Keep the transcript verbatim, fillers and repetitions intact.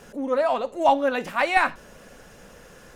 กูโดนได้ออกแล้วกูเอาเงินอะไรใช้อะ